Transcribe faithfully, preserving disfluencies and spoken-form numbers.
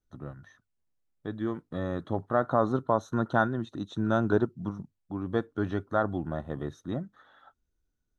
duruyormuş. Ve diyor e, toprağı kazdırıp aslında kendim işte içinden garip gur- gurbet böcekler bulmaya hevesliyim.